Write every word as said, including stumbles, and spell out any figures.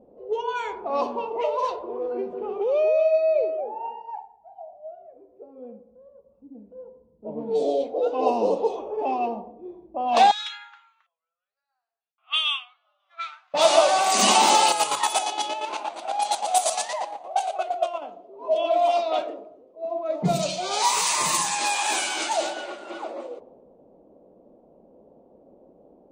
Warm! Oh, it's coming. It's coming. Oh, oh, oh, oh.